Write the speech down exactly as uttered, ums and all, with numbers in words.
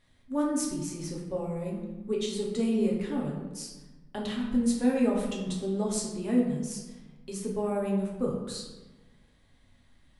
One species of borrowing, which is of daily occurrence, and happens very often to the loss of the owners, is the borrowing of books.